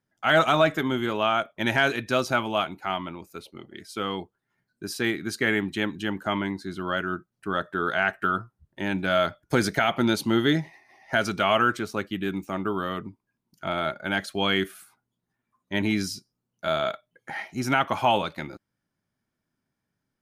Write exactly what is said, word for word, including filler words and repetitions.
I, I like that movie a lot, and it has it does have a lot in common with this movie. So this say this guy named Jim Jim Cummings, who's a writer, director, actor, and uh, plays a cop in this movie. Has a daughter, just like he did in Thunder Road, uh, an ex-wife, and he's uh, he's an alcoholic in this.